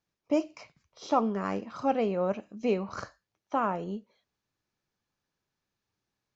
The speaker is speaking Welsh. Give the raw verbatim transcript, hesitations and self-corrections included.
Pic, llongau, chwaraewr, fuwch, thai.